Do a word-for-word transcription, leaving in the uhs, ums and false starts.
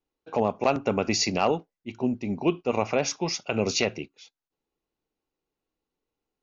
com a planta medicinal i contingut de refrescos energètics.